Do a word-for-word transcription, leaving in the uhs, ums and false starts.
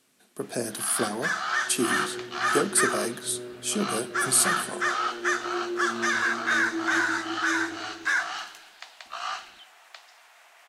prepared of flour, cheese, yolks of eggs, sugar and saffron.